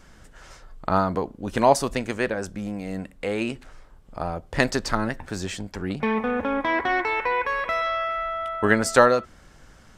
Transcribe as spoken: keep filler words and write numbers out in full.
Uh, but we can also think of it as being in A, uh, pentatonic, position three. We're going to start up